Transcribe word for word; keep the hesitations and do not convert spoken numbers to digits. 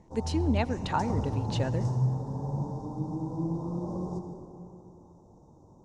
The two never tired of each other.